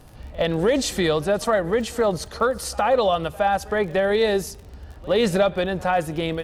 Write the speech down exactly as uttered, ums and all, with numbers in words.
And Ridgefield's, that's right, Ridgefield's Kurt Steidl on the fast break. There he is. Lays it up in and ties the game.